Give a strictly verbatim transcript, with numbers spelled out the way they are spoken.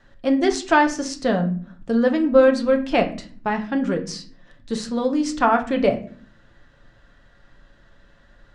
In this tri-system, the living birds were kept by hundreds to slowly starve to death.